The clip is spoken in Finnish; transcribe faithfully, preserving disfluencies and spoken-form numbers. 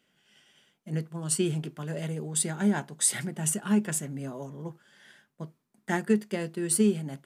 Ja nyt mulla on siihenkin paljon eri uusia ajatuksia, mitä se aikaisemmin on ollut. Mutta tämä kytkeytyy siihen, että